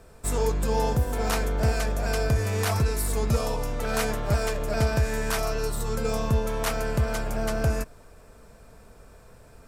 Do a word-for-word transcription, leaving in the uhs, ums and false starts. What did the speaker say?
صدف اي اي على السلو اي اي اي على السلو.